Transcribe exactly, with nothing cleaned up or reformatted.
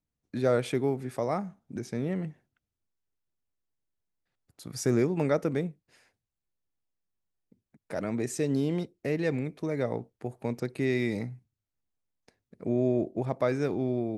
Já chegou a ouvir falar desse anime? Você leu o mangá também? Caramba, esse anime, ele é muito legal, por conta que o, o rapaz, é o